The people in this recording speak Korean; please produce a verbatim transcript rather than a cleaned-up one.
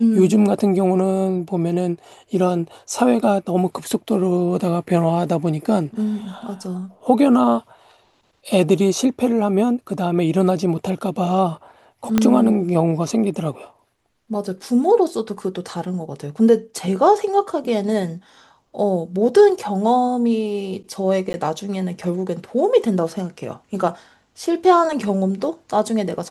음. 요즘 같은 경우는 보면은 이런 사회가 너무 급속도로다가 변화하다 보니까 음, 맞아. 혹여나 애들이 실패를 하면 그다음에 일어나지 못할까 봐 걱정하는 음, 경우가 생기더라고요. 맞아. 부모로서도 그것도 다른 것 같아요. 근데 제가 생각하기에는, 어, 모든 경험이 저에게 나중에는 결국엔 도움이 된다고 생각해요. 그러니까 실패하는 경험도 나중에 내가